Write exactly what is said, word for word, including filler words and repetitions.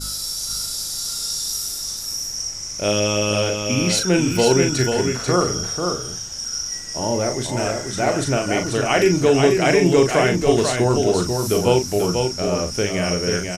Uh, Eastman, Eastman voted to voted concur. To concur. Oh, that was oh, not that was, that was not made clear. I didn't go look. I didn't go try and pull a scoreboard, the vote board uh, thing out of there.